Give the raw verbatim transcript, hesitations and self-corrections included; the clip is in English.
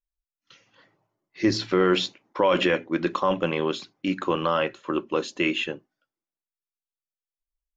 His first project with the company was Eco Knight for the PlayStation.